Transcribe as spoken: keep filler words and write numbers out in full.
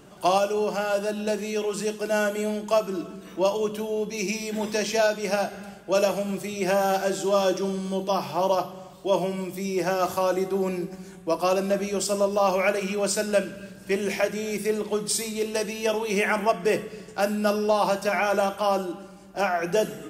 قالوا هذا الذي رزقنا من قبل وأتوا به متشابها ولهم فيها أزواج مطهرة وهم فيها خالدون. وقال النبي صلى الله عليه وسلم في الحديث القدسي الذي يرويه عن ربه أن الله تعالى قال: أعددت